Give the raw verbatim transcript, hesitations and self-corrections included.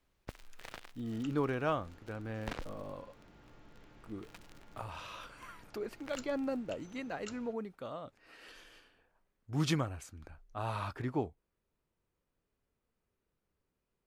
이, 이 노래랑 그다음에 어 그 아 또 생각이 안 난다. 이게 나이를 먹으니까 무지 많았습니다. 아 그리고